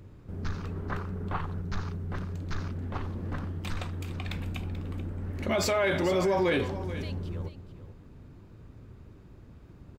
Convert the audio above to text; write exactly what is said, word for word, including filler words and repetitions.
Come outside, the weather's lovely.